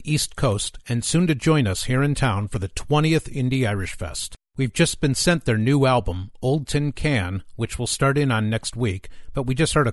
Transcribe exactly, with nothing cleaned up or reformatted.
East Coast, and soon to join us here in town for the twentieth Indie Irish Fest. We've just been sent their new album, Old Tin Can, which will start in on next week, but we just heard a